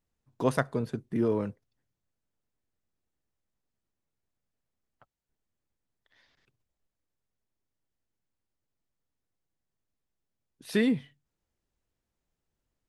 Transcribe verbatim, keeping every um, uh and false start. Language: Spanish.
Cosas con sentido, weón. Sí,